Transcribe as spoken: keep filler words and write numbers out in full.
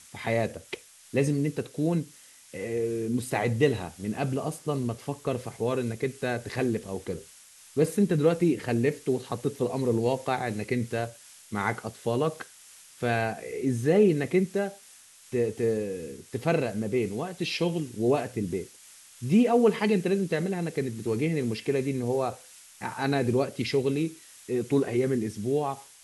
في حياتك، لازم ان انت تكون آه، مستعد لها من قبل اصلا ما تفكر في حوار انك انت تخلف او كده. بس انت دلوقتي خلفت واتحطيت في الامر الواقع انك انت معاك اطفالك، فازاي انك انت ت- ت- تفرق ما بين وقت الشغل ووقت البيت؟ دي اول حاجه انت لازم تعملها. انا كانت بتواجهني المشكله دي، ان هو انا دلوقتي شغلي آه، طول ايام الاسبوع